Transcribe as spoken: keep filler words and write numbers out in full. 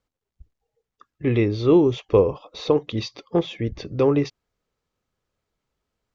Les zoospores s'enquistent ensuite dans les